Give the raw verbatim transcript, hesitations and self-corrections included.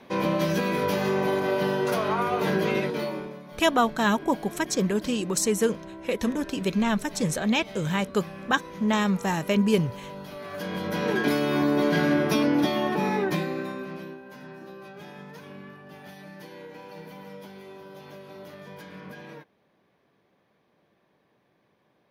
Theo báo cáo của Cục Phát triển Đô thị Bộ Xây dựng, hệ thống đô thị Việt Nam phát triển rõ nét ở hai cực Bắc, Nam và ven biển.